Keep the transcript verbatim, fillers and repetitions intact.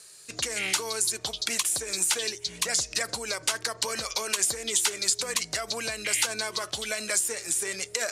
Kengozi kupit senseli yash yakula baka polo olo seni seni story yabulanda sana bakulanda senseni yeah